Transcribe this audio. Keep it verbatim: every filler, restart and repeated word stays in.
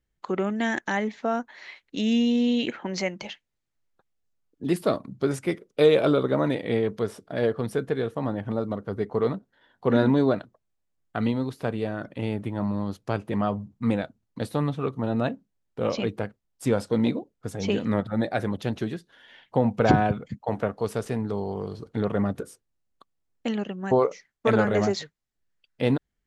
Corona, Alfa y Home Center. Listo, pues es que eh, a la larga, mane- eh, pues eh, Home Center y Alfa manejan las marcas de Corona. Corona es Ujú. muy buena. A mí me gustaría, eh, digamos, para el tema, mira, esto no se lo recomienda a nadie, pero Sí, ahorita si vas conmigo, pues ahí yo- sí. nosotros ne- hacemos chanchullos, comprar, comprar cosas en los, en los remates. En los Por, remates. ¿Por en los dónde es eso? remates.